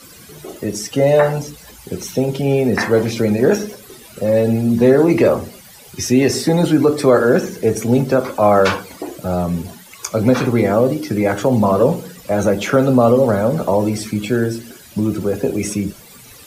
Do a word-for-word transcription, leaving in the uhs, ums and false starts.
It scans, it's thinking, it's registering the Earth, and there we go. You see, as soon as we look to our Earth, it's linked up our um, augmented reality to the actual model. As I turn the model around, all these features moved with it. We see